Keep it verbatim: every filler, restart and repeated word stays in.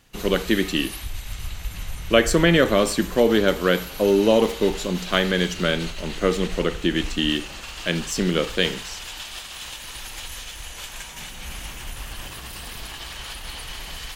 productivity. Like so many of us, you probably have read a lot of books on time management, on personal productivity, and similar things.